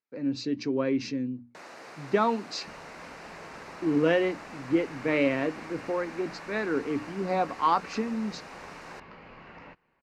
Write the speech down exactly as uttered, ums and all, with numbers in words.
in a situation, don't let it get bad before it gets better. If you have options,